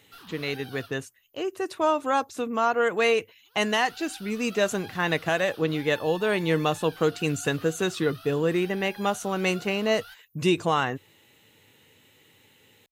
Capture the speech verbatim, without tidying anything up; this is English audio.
oxygenated with this eight to twelve reps of moderate weight. And that just really doesn't kind of cut it when you get older and your muscle protein synthesis, your ability to make muscle and maintain it, declines.